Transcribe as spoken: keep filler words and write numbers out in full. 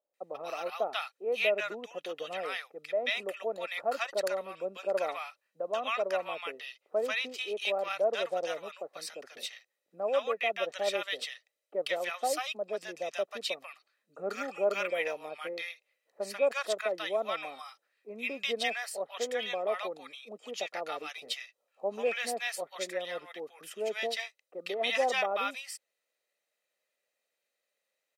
બહાર આવતા એ ડર દૂર થતો જણાયો કે બેંક લોકોને ખર્ચ કરવાનું બંધ કરવા, દબાણ કરવા માટે ફરીથી એકવાર દર વધારવાનું પસંદ કરશે. નવો ડેટા દર્શાવે છે કે વ્યવસાયિક મદદ લીધા પછી પણ ઘરનું ઘર મેળવવા માટે સંઘર્ષ કરતા યુવાનોમાં ઇન્ડિજિનસ ઓસ્ટ્રેલિયન બાળકોની ઊંચી ટકાવારી છે. હોમલેસનેસ ઓસ્ટ્રેલિયાનો રિપોર્ટ સૂચવે છે કે બે હજાર બાવીસ